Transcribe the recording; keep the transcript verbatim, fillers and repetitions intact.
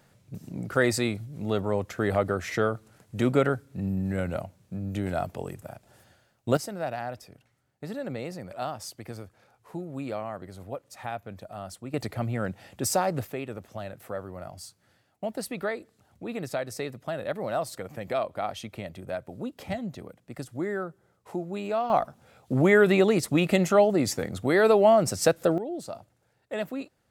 Crazy, liberal, tree hugger, sure. Do-gooder? No, no. Do not believe that. Listen to that attitude. Isn't it amazing that us, because of who we are, because of what's happened to us, we get to come here and decide the fate of the planet for everyone else? Won't this be great? We can decide to save the planet. Everyone else is going to think, oh, gosh, you can't do that. But we can do it because we're who we are. We're the elites. We control these things. We're the ones that set the rules up. And if we